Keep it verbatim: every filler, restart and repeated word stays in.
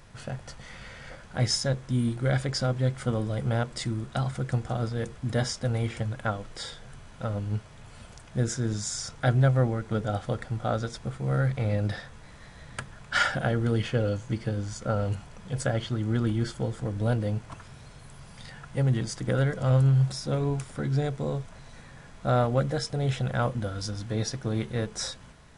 effect. I set the graphics object for the light map to alpha composite destination out. Um, this is, I've never worked with alpha composites before, and I really should have, because um, it's actually really useful for blending images together. Um, so for example, uh, what destination out does is basically it